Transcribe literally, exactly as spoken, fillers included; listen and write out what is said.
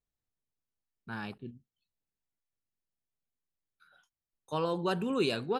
Nah, itu kalau gua dulu ya, gua